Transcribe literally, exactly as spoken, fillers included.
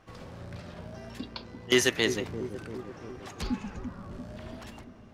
Easy peasy.